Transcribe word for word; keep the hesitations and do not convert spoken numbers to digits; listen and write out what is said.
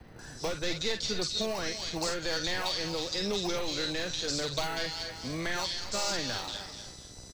But they get to the point to where they're now in the in the wilderness, and they're by Mount Sinai.